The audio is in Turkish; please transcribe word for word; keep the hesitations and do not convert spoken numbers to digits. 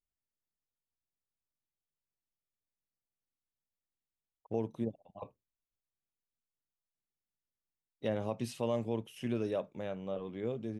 Korku ya- yani hapis falan korkusuyla da yapmayanlar oluyor.